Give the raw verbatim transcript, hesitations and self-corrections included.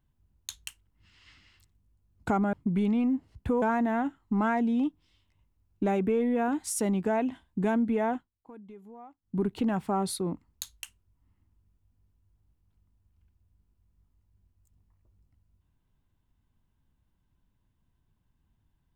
Cameroon, Benin, Togo, Ghana, Mali, Liberia, Senegal, Gambia, Cote d'Ivoire, Burkina Faso.